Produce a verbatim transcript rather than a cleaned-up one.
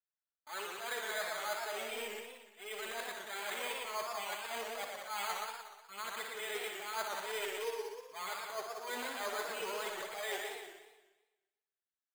अंतर्ग्रह शरीर जीवनक चाहे तो पाचन सप्ताह आठ के विकास हेतु महत्वपूर्ण अवधि हो